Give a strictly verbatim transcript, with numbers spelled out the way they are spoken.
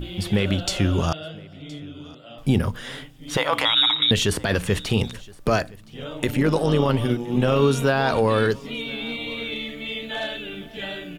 is maybe to, uh, you know, say, okay, it's just by the fifteenth. But if you're the only one who knows that, or